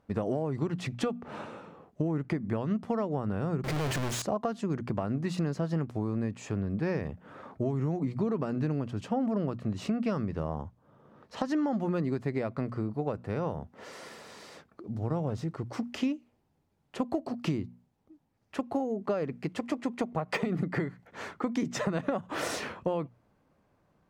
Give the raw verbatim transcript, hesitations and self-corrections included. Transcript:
와, 이거를 직접 오, 이렇게 면포라고 하나요? 이렇게 해가지고 싸가지고 이렇게 만드시는 사진을 보내주셨는데, 오, 이런, 이거를 만드는 건 저 처음 보는 것 같은데 신기합니다. 사진만 보면 이거 되게 약간 그거 같아요. 뭐라고 하지? 그 쿠키? 초코 쿠키. 초코가 이렇게 촉촉촉촉 박혀있는 그 쿠키 있잖아요. 어,